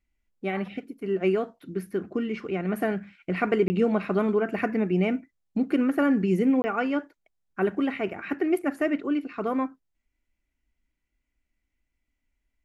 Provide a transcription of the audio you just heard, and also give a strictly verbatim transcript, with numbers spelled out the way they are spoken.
يعني حته العياط بس كل شويه، يعني مثلا الحبه اللي بيجيهم من الحضانه دولت لحد ما بينام، ممكن مثلا بيزن ويعيط على كل حاجه. حتى الميس نفسها بتقولي في الحضانه.